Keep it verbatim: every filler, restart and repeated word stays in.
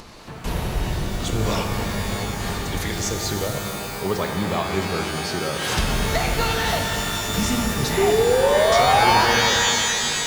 Let's move out. Did you forget to say suit up? Or was like move out his version of suit up? He's in